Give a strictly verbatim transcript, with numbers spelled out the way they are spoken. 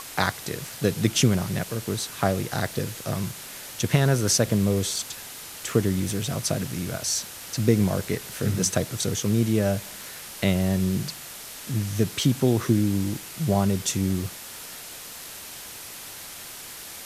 active. The, the QAnon network was highly active. Um, Japan has the second most Twitter users outside of the U S. It's a big market for mm-hmm. this type of social media, and the people who wanted to